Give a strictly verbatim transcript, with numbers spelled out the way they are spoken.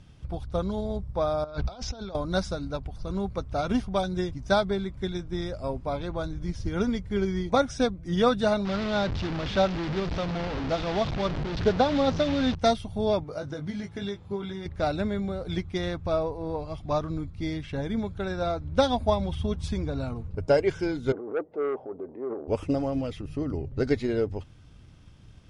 پښتنو په اصل او نسل د پښتنو په تاریخ باندې کتاب لیکل دي او پاغه باندې دي سیړنې کړې دي. برک صاحب یو جهان مننه چې مشال ویډیو ته مو دغه وخت ورکړو. که دا مسوي تاسو خو ادبي لیکل کولې، کالم لیکې په اخبارونو کې، شاعري مو کړې ده، دغه خو مو سوچ څنګه لاړو؟ د تاریخ ضرورت خو د ډیر وخت نه محسوسولو، ځکه چې